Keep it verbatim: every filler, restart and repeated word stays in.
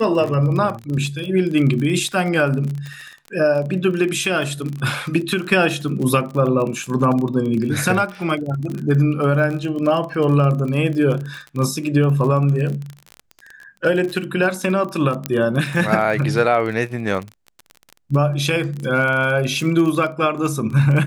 Vallahi ben de ne yaptım işte bildiğin gibi işten geldim. Ee, bir duble bir şey açtım. Bir türkü açtım uzaklarla şuradan buradan ilgili. Sen aklıma geldin. Dedin öğrenci bu ne yapıyorlar da ne ediyor, nasıl gidiyor falan diye. Öyle türküler seni hatırlattı yani. Aa, güzel abi, ne dinliyorsun? Ba- Şey, e, şimdi uzaklardasın.